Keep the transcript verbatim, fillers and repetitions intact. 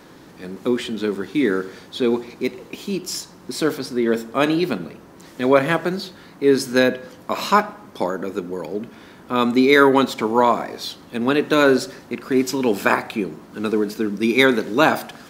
and oceans over here. So it heats the surface of the Earth unevenly. Now what happens is that a hot part of the world, um, the air wants to rise. And when it does, it creates a little vacuum. In other words, the, the air that left